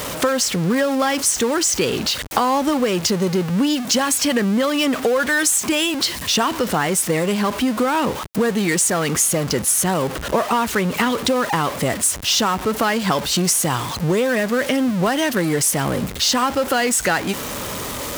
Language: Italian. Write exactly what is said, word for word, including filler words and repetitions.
first real-life store stage, all the way to the did we just hit a million orders stage. Shopify is there to help you grow. Whether you're selling scented soap or offering outdoor outfits, Shopify helps you sell. Wherever and whatever you're selling, Shopify's got you